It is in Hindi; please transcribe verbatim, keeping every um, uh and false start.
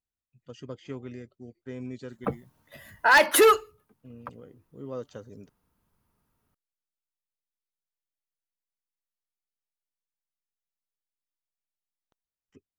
पशु पक्षियों के लिए, वो प्रेम नेचर के लिए। अच्छू हम्म, वही वही बहुत अच्छा सीन था।